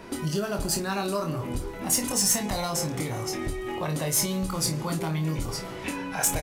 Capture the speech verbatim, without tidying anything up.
y llévalo a cocinar al horno a ciento sesenta grados centígrados, cuarenta y cinco a cincuenta minutos, hasta